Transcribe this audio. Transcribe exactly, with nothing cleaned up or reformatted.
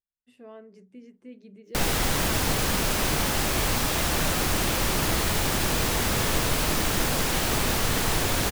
Şu an ciddi ciddi gideceğim.